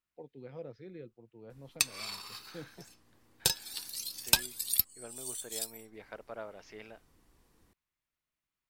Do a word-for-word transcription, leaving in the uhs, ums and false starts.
portugués a Brasil y el portugués no se me da. Sí, igual me gustaría a mí viajar para Brasil